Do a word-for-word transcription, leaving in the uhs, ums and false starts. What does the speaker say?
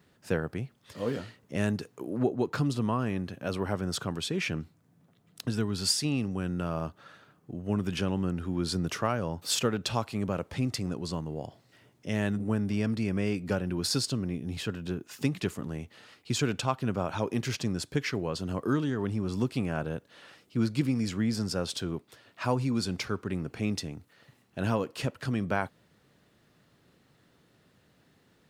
therapy. Oh, yeah. And what what comes to mind as we're having this conversation is there was a scene when uh, one of the gentlemen who was in the trial started talking about a painting that was on the wall. And when the M D M A got into his system and he, and he started to think differently, he started talking about how interesting this picture was and how earlier when he was looking at it, he was giving these reasons as to how he was interpreting the painting and how it kept coming back.